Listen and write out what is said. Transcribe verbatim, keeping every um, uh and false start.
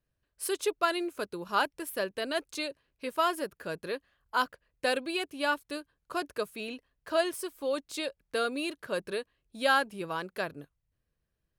سُہ چھُ پنٕنۍ فتوحات تہٕ سلطنت چہِ حفاظت خٲطرٕ اکھ تربیت یافتہٕ خۅد کفیل خالصہ فوج چہِ تعمیٖر خٲطرٕ یاد یِوان کرنہٕ۔